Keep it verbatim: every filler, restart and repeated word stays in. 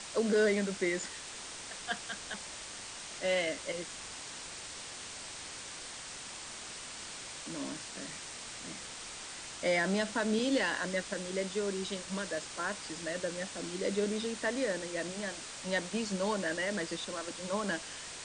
O ganho do peso. É, é nossa, é. É, a minha família, a minha família é de origem, uma das partes, né, da minha família é de origem italiana, e a minha, minha bisnona, né, mas eu chamava de nona,